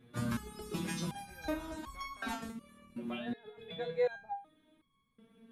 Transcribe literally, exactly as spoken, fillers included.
निकल गया।